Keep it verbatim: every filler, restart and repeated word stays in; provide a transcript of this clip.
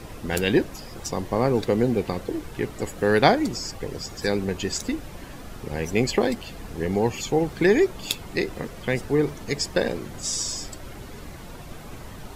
Manolith, ça ressemble pas mal aux communes de tantôt. Gift of Paradise, Celestial Majesty, Lightning Strike, Remorseful Cleric et un Tranquil Expense.